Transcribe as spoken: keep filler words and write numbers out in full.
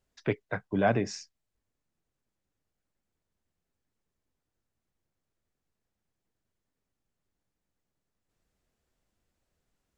espectaculares.